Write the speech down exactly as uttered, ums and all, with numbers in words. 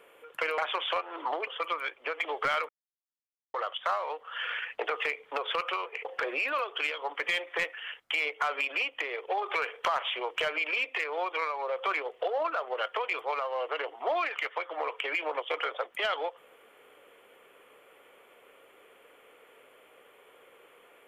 pero casos son muchos. Yo tengo claro colapsado. Entonces nosotros hemos pedido a la autoridad competente que habilite otro espacio, que habilite otro laboratorio o laboratorios o laboratorios móviles, que fue como los que vimos nosotros en Santiago,